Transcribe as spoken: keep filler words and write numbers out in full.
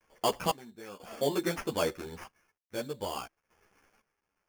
upcoming their home against the Vikings, then the bye.